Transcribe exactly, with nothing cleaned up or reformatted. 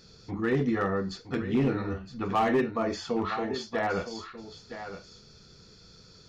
Graveyards, again, divided by social status.